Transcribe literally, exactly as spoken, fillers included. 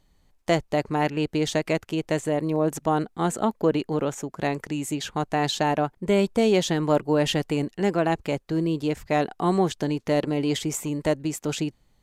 Tettek már lépéseket kétezer-nyolcban az akkori orosz-ukrán krízis hatására, de egy teljes embargó esetén legalább kettő-négy év kell a mostani termelési szintet biztosítani.